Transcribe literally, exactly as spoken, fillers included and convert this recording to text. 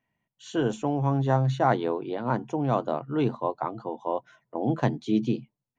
是松花江下游沿岸重要的内河港口和农垦基地。